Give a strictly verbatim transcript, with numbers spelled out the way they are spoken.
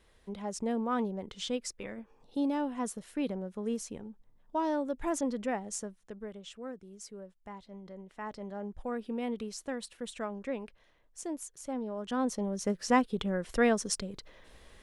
and has no monument to Shakespeare, he now has the freedom of Elysium, while the present address of the British worthies who have battened and fattened on poor humanity's thirst for strong drink since Samuel Johnson was executor of Thrale's estate